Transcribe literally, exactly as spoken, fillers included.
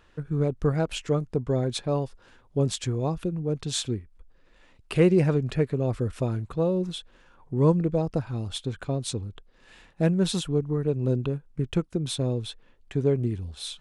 who had perhaps drunk the bride's health once too often, went to sleep. Katy, having taken off her fine clothes, roamed about the house disconsolate, and Missus Woodward and Linda betook themselves to their needles.